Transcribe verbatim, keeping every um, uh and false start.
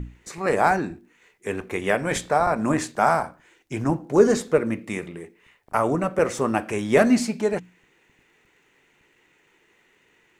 Es real. El que ya no está, no está. Y no puedes permitirle a una persona que ya ni siquiera